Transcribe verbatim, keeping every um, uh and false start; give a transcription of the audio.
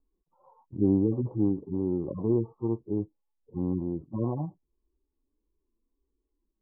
بيواجه ال القضية في صورة إيه؟ إن الجامعة